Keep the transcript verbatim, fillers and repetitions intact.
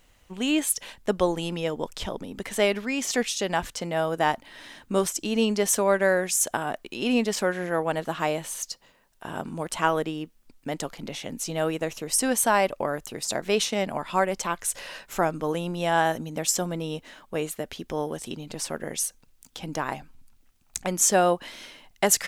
least the bulimia will kill me, because I had researched enough to know that most eating disorders, uh, eating disorders are one of the highest um, mortality mental conditions, you know, either through suicide or through starvation or heart attacks from bulimia. I mean, there's so many ways that people with eating disorders can die. And so as